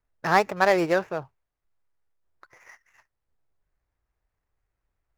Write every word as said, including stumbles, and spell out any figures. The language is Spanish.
Ay, qué maravilloso.